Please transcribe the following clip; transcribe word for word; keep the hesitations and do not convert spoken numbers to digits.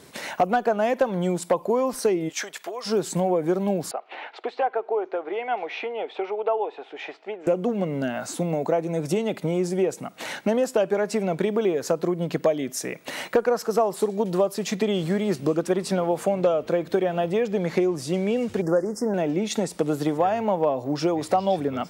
Однако на этом не успокоился и чуть позже снова вернулся. Спустя какое-то время мужчине все же удалось осуществить задуманное. Сумма украденных денег неизвестна. На место оперативно прибыли сотрудники полиции. Как рассказал Сургут двадцать четыре юрист благотворительного фонда «Траектория надежды» Михаил Зимин, предварительно личность подозреваемого уже установлена.